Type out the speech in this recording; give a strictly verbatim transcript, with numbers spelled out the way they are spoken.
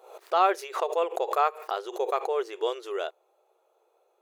তাৰ যিসকল ককাক আজোককাকৰ জীৱন জোৰা